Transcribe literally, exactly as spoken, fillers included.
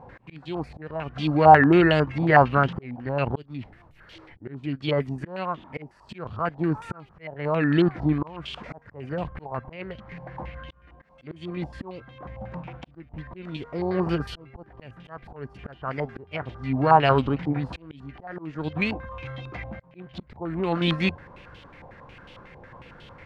Diffusion sur R D W A le lundi à vingt et une heures, rediff le jeudi à dix heures et sur Radio Saint-Ferréol le dimanche à treize heures. Pour rappel, les émissions depuis deux mille onze sont podcastables sur le site internet de R D W A. La rubrique émission musicale aujourd'hui, une petite revue en musique